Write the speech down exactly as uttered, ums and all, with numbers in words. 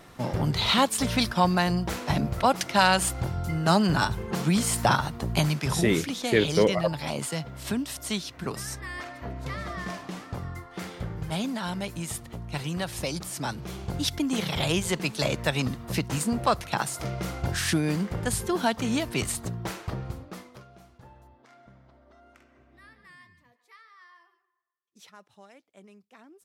Und herzlich willkommen beim Podcast Nonna Restart, eine berufliche sì, Heldinnenreise fünfzig plus. Mein Name ist Carina Felsmann. Ich bin die Reisebegleiterin für diesen Podcast. Schön, dass du heute hier bist. Ich habe heute einen ganz